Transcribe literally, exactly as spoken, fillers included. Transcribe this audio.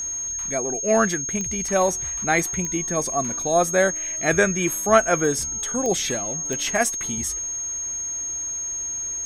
Got little orange and pink details, nice pink details on the claws there. And then the front of his turtle shell, the chest piece,